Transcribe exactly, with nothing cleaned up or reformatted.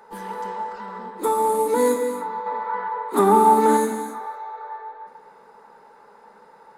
Moment, moment.